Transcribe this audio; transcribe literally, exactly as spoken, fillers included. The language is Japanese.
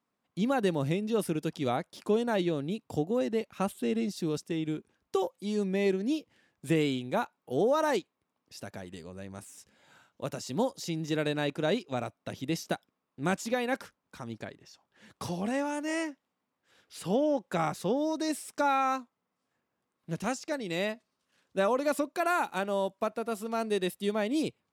今でも返事をするときは聞こえないように小声で発声練習をしているというメールに全員が大笑いした回でございます。私も信じられないくらい笑った日でした。間違いなく神回でしょう。これはね、そうかそうですか。確かにね。だから俺がそっからあのパッタタスマンデーですっていう前に